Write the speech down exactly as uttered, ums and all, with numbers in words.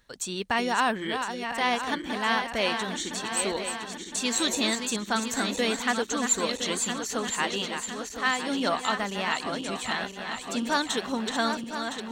即八月二日在堪培拉被正式起诉。起诉前，警方曾对他的住所执行搜查令，他拥有澳大利亚永居权。警方指控称